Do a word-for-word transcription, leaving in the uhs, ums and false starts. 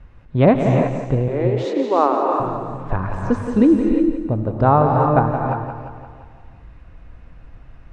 Yes, there she was, fast asleep when the dog found her.